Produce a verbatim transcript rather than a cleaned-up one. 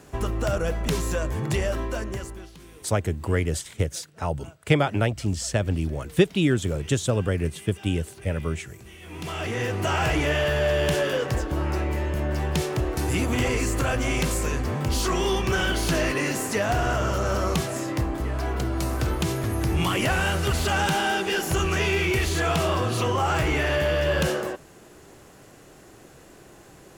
It's like a greatest hits album. Came out in nineteen seventy-one, fifty years ago. It just celebrated its fiftieth anniversary.